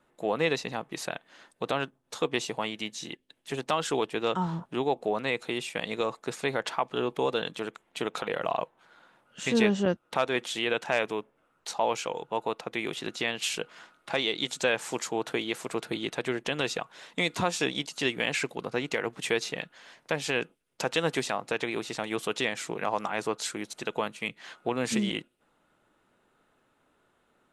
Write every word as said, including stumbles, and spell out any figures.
国内的线下比赛，我当时特别喜欢 E D G，就是当时我觉得啊，如果国内可以选一个跟 Faker 差不多多的人，就是就是克里尔拉，并且是是是，他对职业的态度、操守，包括他对游戏的坚持，他也一直在付出、退役、付出、退役。他就是真的想，因为他是 E D G 的原始股东，他一点儿都不缺钱，但是他真的就想在这个游戏上有所建树，然后拿一座属于自己的冠军，无论是嗯。以